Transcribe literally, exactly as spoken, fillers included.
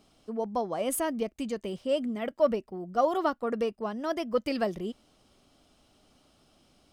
ಒಬ್ಬ ವಯಸ್ಸಾದ್ ವ್ಯಕ್ತಿ ಜೊತೆ ಹೇಗ್ ನಡ್ಕೋಬೇಕು, ಗೌರವ ಕೊಡ್ಬೇಕು ಅನ್ನೋದೇ ಗೊತ್ತಿಲ್ವಲ್ರೀ!